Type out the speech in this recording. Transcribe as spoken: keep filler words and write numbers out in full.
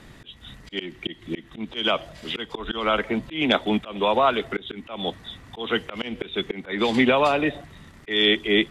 que, que, que Quintela recorrió la Argentina juntando avales, presentamos correctamente setenta y dos mil avales, eh, eh,